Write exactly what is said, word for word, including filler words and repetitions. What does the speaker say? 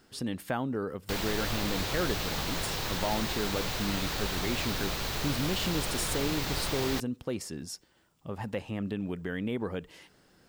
and founder of the Greater Hamden Heritage Alliance, a volunteer-led community preservation group whose mission is to save the stories and places of the Hamden Woodbury neighborhood.